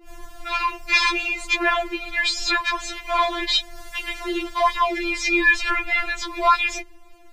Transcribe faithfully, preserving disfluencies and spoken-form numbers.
Easy rounding your circles of knowledge, and including all these years from man as wise.